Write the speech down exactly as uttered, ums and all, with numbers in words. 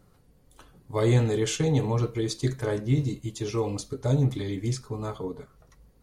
Военное решение может привести к трагедии и тяжелым испытаниям для ливийского народа.